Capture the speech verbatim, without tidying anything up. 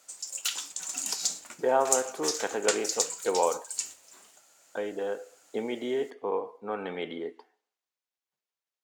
There were two categories of award, either immediate or non-immediate.